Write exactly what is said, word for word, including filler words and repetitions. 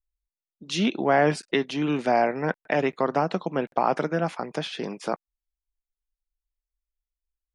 G. Wells e Jules Verne è ricordato come il padre della fantascienza.